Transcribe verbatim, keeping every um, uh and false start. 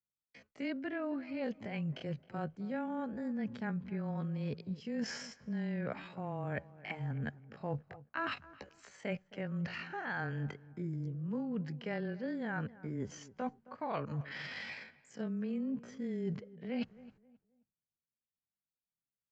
Det beror helt enkelt på att jag, Nina Campioni, just nu har en pop-up second hand i Modgallerian i Stockholm. Så min tid räcker